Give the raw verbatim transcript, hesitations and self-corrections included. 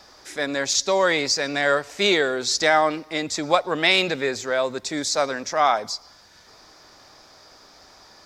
and their stories and their fears down into what remained of Israel, the two southern tribes.